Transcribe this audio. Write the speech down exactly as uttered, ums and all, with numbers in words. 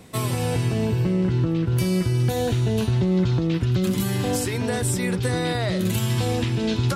Sin decirte